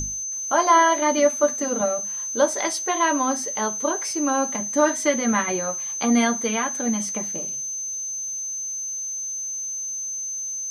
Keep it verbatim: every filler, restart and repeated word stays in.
Hola Radio Futuro, los esperamos el próximo catorce de mayo en el Teatro Nescafé.